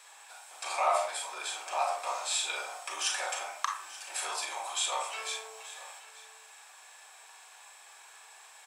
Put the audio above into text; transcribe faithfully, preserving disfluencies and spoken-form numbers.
De begrafenis van deze platenbaas uh, Bruce Kaplan, die veel te jong gestorven is.